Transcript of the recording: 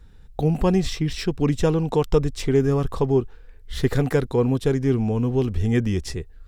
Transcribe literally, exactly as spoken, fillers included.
কোম্পানির শীর্ষ পরিচালনকর্তাদের ছেড়ে দেওয়ার খবর সেখানকার কর্মচারীদের মনোবল ভেঙে দিয়েছে।